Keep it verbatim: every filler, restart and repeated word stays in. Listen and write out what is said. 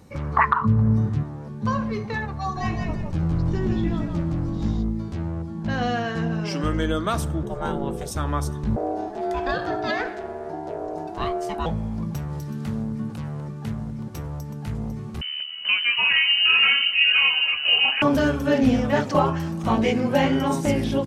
D'accord. Oh putain, le bordel, je te jure. Euh... Je me mets le masque ou comment on fait ça un masque? Ouais, c'est bon. De venir vers toi, prendre des nouvelles, lancer le jour.